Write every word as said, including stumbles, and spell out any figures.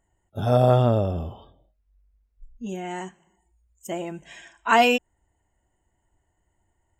Oh. Yeah. Same. I